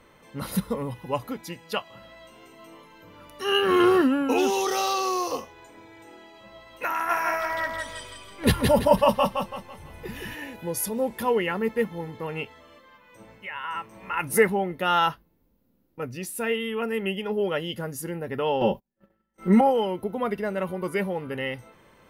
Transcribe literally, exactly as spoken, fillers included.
なんだ枠ちっちゃ。おーらーもうその顔やめて、本当に。いやー、まあ、ゼフォンか。まあ、実際はね、右の方がいい感じするんだけど、もう、ここまで来たんならほんとゼフォンでね、